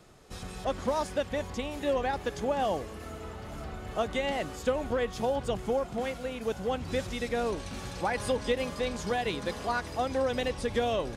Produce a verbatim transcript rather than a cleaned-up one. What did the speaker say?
Across the fifteen to about the twelve. Again, Stonebridge holds a four-point lead with one fifty to go. Reitzel getting things ready. The clock under a minute to go.